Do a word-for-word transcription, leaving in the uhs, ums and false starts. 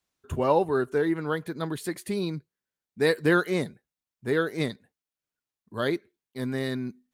twelve, or if they're even ranked at number sixteen, they're, they're in. They're in, right? And then